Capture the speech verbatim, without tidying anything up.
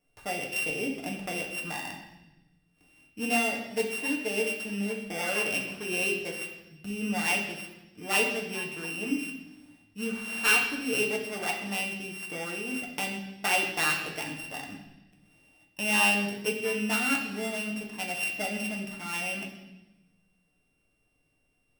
play it safe and play it small. You know, the truth is to move forward and create this dream life, this life of your dreams, you have to be able to recognize these stories and fight back against them. And if you're not willing to kind of spend some time